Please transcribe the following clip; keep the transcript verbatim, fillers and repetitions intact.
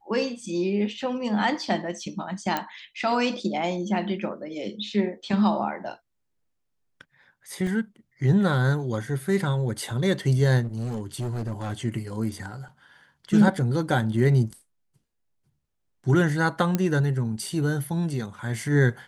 危及生命安全的情况下，稍微体验一下这种的也是挺好玩的。其实云南我是非常，我强烈推荐你有机会的话去旅游一下的。就它嗯整个感觉，你不论是它当地的那种气温、风景，还是